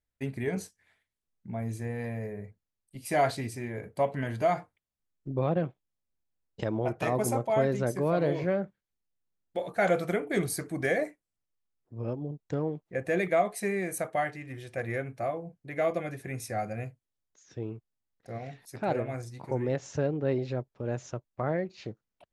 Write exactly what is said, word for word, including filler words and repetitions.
tem criança, mas é. O que que você acha aí? Você topa me ajudar? Bora? Quer montar Até com essa alguma parte aí coisa que você agora falou. já? Bom, cara, eu tô tranquilo. Se você puder, Vamos então. é até legal que você, essa parte aí de vegetariano e tal, legal dar uma diferenciada, né? Sim. Então, se você puder dar Cara, umas dicas aí. começando aí já por essa parte.